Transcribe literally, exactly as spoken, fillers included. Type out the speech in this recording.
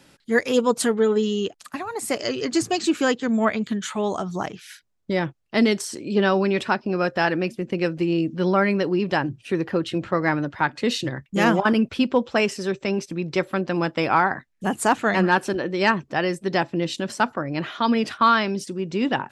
you're able to really, I don't want to say, it just makes you feel like you're more in control of life. Yeah. And it's, you know, when you're talking about that, it makes me think of the the learning that we've done through the coaching program and the practitioner. Yeah. You know, wanting people, places, or things to be different than what they are. That's suffering. And that's, an, yeah, that is the definition of suffering. And how many times do we do that?